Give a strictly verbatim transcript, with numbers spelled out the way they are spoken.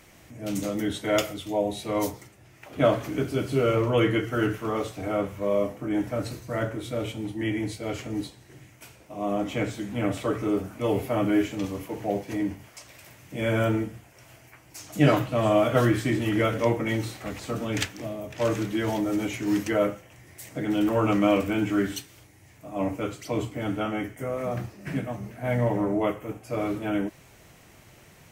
and uh, new staff as well. So, you know, it's, it's a really good period for us to have uh, pretty intensive practice sessions, meeting sessions, uh, a chance to, you know, start to build a foundation of a football team. And, you know, uh, every season you got openings. That's certainly uh, part of the deal. And then this year we've got like an inordinate amount of injuries. I don't know if that's post-pandemic, uh, you know, hangover or what, but uh, anyway.